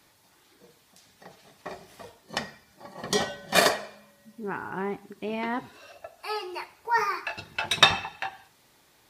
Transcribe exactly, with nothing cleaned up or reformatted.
Rồi, tiếp.